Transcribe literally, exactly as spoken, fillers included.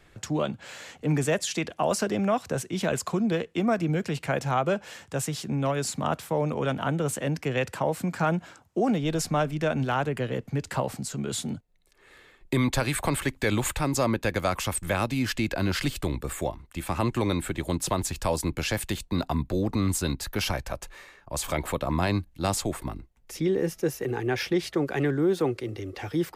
Touren. Im Gesetz steht außerdem noch, dass ich als Kunde immer die Möglichkeit habe, dass ich ein neues Smartphone oder ein anderes Endgerät kaufen kann, ohne jedes Mal wieder ein Ladegerät mitkaufen zu müssen. Im Tarifkonflikt der Lufthansa mit der Gewerkschaft Verdi steht eine Schlichtung bevor. Die Verhandlungen für die rund zwanzigtausend Beschäftigten am Boden sind gescheitert. Aus Frankfurt am Main, Lars Hofmann. Ziel ist es, in einer Schlichtung eine Lösung in dem Tarif